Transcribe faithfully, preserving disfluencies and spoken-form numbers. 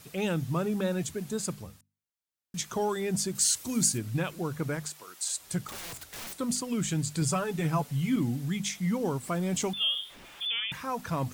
and money management discipline. Corient's exclusive network of experts to craft custom solutions designed to help you reach your financial goals. How complex